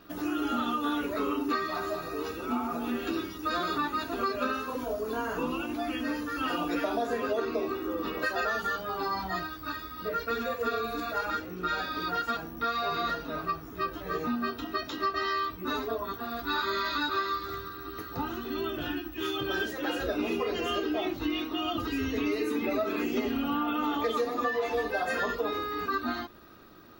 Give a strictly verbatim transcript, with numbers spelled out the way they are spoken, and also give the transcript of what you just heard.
Aunque está más en corto, o sea, más, depende de dónde está el lugar que vas a y luego parece que hace mejor por el centro si te quieres ir a la región que se van a mover las fotos.